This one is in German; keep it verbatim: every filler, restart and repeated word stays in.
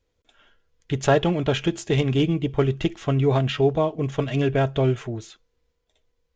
Die Zeitung unterstützte hingegen die Politik von Johann Schober und von Engelbert Dollfuß.